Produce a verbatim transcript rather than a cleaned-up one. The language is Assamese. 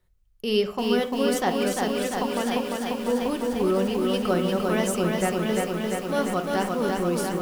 এই সময়ত মোৰ ছাত্ৰ-ছাত্ৰীসকলে বহুত পুৰণি বুলি গণ্য কৰা চিন্তা কৰি মই হতাশ হৈ পৰিছোঁ।